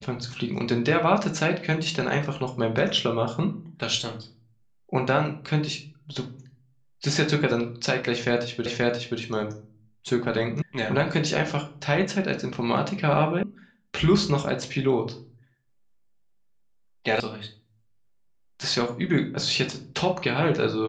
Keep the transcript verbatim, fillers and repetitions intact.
anfangen zu fliegen. Und in der Wartezeit könnte ich dann einfach noch meinen Bachelor machen Das stimmt. und dann könnte ich so, das ist ja circa dann zeitgleich fertig, würde ich fertig, würde ich mal circa denken. Ja. Und dann könnte ich einfach Teilzeit als Informatiker arbeiten, plus noch als Pilot. Ja, das ist recht. Das ist ja auch übel, also ich hätte Top-Gehalt, also